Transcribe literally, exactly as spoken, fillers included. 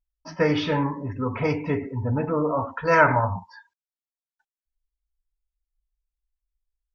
station is located in the middle of Claremont.